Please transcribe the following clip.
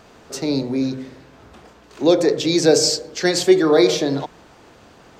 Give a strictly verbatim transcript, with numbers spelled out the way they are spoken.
We looked at Jesus' transfiguration